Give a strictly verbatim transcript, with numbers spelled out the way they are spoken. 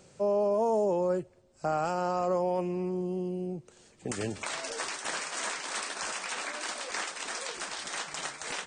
아론.